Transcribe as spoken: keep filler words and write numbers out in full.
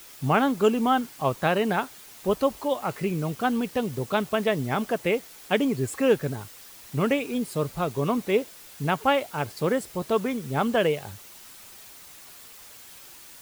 ᱢᱟᱲᱟᱝ ᱜᱟᱹᱞᱤᱢᱟᱱ ᱟᱣᱛᱟ ᱨᱮᱱᱟᱜ ᱯᱚᱛᱚᱵ ᱠᱚ ᱟᱹᱠᱷᱨᱤᱧ ᱱᱚᱝᱠᱟᱱ ᱢᱤᱫᱴᱟᱝ ᱫᱳᱠᱟᱱ ᱯᱟᱸᱡᱟ ᱧᱟᱢ ᱠᱟᱛᱮ ᱟᱹᱰᱤᱧ ᱨᱟᱹᱥᱠᱟᱹ ᱟᱠᱟᱱᱟ ᱾ ᱱᱚᱸᱰᱮ ᱤᱧ ᱥᱚᱨᱯᱷᱟ ᱜᱚᱱᱚᱝ ᱛᱮ ᱱᱟᱯᱟᱭ ᱟᱨ ᱥᱚᱨᱮᱥ ᱯᱚᱛᱚᱵ ᱤᱧ ᱧᱟᱢ ᱫᱟᱲᱮᱭᱟᱜᱼᱟ ᱾